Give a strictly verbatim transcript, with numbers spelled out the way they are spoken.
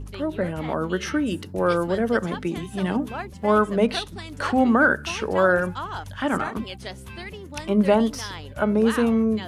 program or retreat or whatever it might be, you know, or make cool merch or I don't know, invent amazing